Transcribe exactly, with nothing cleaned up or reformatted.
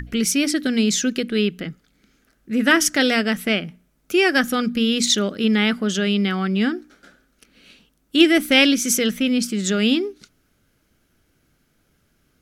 πλησίασε τον Ιησού και του είπε «Διδάσκαλε αγαθέ, τι αγαθόν ποιήσω ή να έχω ζωήν αιώνιον? Ή δε θέλεις εισελθήν στη ζωήν?»